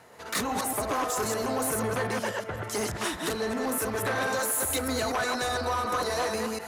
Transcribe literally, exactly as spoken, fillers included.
Close up, so you know I'm ready. Yeah, you know I'm ready. Just give me a wine and go on for your head.